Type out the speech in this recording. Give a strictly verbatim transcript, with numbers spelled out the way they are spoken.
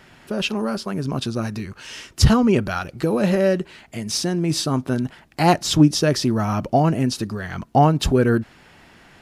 professional wrestling as much as I do. Tell me about it. Go ahead and send me something at Sweet Sexy Rob on Instagram, on Twitter.